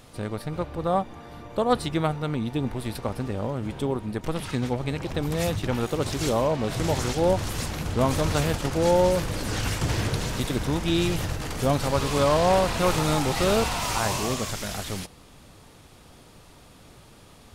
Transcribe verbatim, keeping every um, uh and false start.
자, 이거 생각보다 떨어지기만 한다면 이 등은 볼 수 있을 것 같은데요. 위쪽으로 이제 포착시켜 있는 거 확인했기 때문에 지뢰 먼저 떨어지고요. 뭐 실버 그리고 교황 점사 해주고 뒤쪽에 두기 교황 잡아주고요. 태워주는 모습. 아이고 이거 잠깐 아쉬운